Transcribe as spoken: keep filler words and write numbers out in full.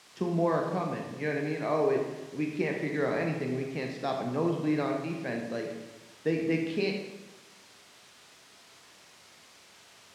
Two more are coming. You know what I mean? Oh, it, we can't figure out anything. We can't stop a nosebleed on defense. Like, they, they can't